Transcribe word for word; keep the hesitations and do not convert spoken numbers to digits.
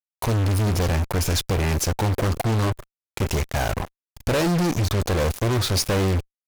condividere questa esperienza con qualcuno che ti è caro. Prendi il tuo telefono, se stai